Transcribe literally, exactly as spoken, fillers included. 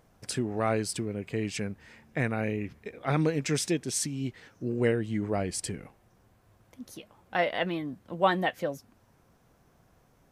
to rise to an occasion, and I I'm interested to see where you rise to. Thank you. I I mean, one that feels